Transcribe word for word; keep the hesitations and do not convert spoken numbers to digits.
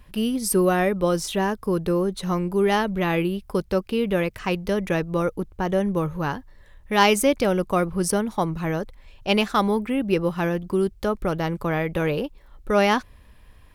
বাকী, জোৱাৰ, বজ্ৰা, কোডো, ঝংগোৰা, ব্ৰাৰি, কোটকীৰ দৰে খাদ্যদ্ৰব্যৰ উৎপাদন বঢ়োৱা, ৰাইজে তেওঁলোকৰ ভোজন সম্ভাৰত এনে সামগ্ৰীৰ ব্যৱহাৰত গুৰুত্ব প্ৰদান কৰাৰ দৰে প্ৰয়াস